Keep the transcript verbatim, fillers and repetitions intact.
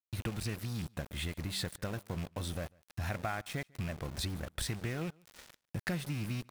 dobře ví, takže když se v telefonu ozve Hrbáček nebo dříve Přibyl, každý ví,